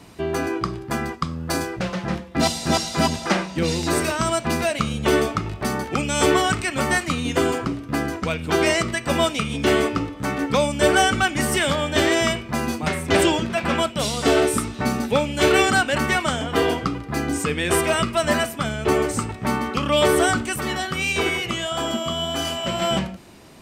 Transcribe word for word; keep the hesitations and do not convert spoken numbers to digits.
Yo buscaba tu cariño, un amor que no he tenido, cual juguete como niño, con el alma en misiones, mas resulta como todas, fue un error haberte amado, se me escapa de las manos tu rosal que es mi delirio.